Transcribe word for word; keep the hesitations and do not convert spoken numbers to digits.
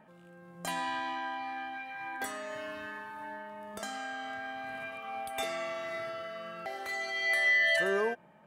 True.